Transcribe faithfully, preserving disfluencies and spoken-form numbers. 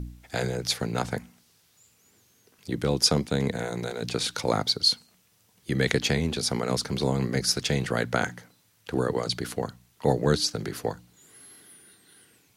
and it's for nothing. You build something and then it just collapses. You make a change and someone else comes along and makes the change right back to where it was before, or worse than before.